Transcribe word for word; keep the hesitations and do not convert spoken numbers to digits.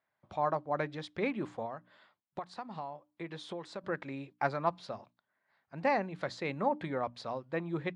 a part of what I just paid you for, but somehow it is sold separately as an upsell. And then if I say no to your upsell, then you hit